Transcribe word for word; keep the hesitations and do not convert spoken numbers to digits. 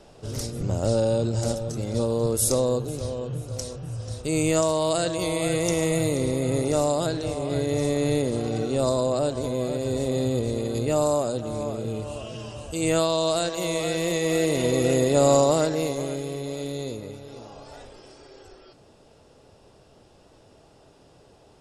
مع الحق يا صادق يا علي يا علي يا علي يا علي يا علي يا علي.